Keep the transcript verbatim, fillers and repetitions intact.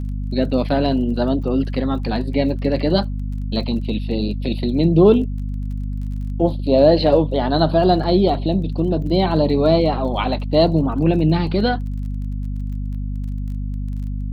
بجد هو فعلا زي ما انت قلت كريم عبد العزيز جامد كده كده، لكن في الفيل في الفيلمين دول اوف يا باشا اوف. يعني انا فعلا اي افلام بتكون مبنيه على روايه او على كتاب ومعموله منها كده